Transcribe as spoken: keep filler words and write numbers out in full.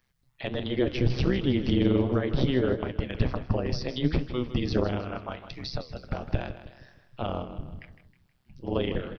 And then you got your three D view right here. It might be in a different place. And you can move these around, and I might do something about that um, later.